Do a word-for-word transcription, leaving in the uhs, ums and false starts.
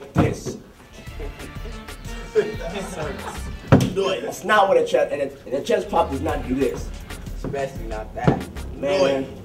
this. No, it's not what a chest, and a, and a chest pop does not do this. Especially not that. Man.